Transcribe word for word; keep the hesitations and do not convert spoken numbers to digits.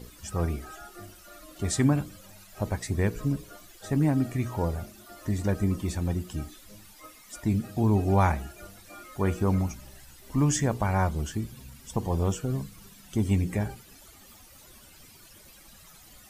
ιστορίες. Και σήμερα θα ταξιδέψουμε σε μια μικρή χώρα της Λατινικής Αμερικής, στην Ουρουγουάη, που έχει όμως πλούσια παράδοση στο ποδόσφαιρο και γενικά